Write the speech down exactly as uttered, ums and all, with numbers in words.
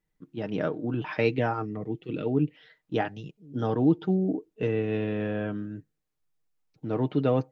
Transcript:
يعني اقول حاجة عن ناروتو الاول. يعني ناروتو آم، ناروتو دوت